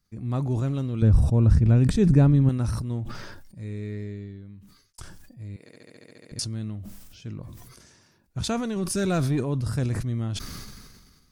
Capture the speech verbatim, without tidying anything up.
מה גורם לנו לאכול אכילה רגשית, גם אם אנחנו עצמנו שלא. עכשיו אני רוצה להביא עוד חלק ממה